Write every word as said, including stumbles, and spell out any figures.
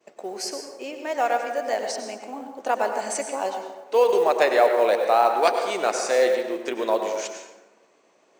curso e melhora a vida delas também com o trabalho da reciclagem. Todo o material coletado aqui na sede do Tribunal de Justiça